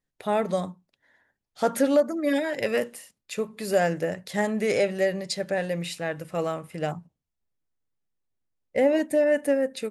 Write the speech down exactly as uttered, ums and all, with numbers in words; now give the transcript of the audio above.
Pardon. Hatırladım ya. Evet. Çok güzeldi. Kendi evlerini çeperlemişlerdi falan filan. Evet, evet, evet. Çok